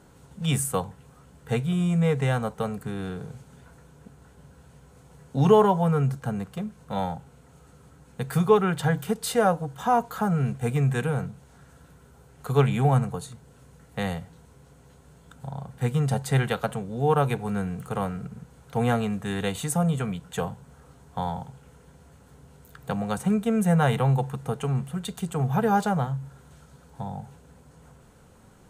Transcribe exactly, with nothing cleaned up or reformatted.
있어. 백인에 대한 어떤 그 우러러보는 듯한 느낌? 어. 그거를 잘 캐치하고 파악한 백인들은 그걸 이용하는 거지. 예. 어, 백인 자체를 약간 좀 우월하게 보는 그런 동양인들의 시선이 좀 있죠. 어. 뭔가 생김새나 이런 것부터 좀 솔직히 좀 화려하잖아. 어.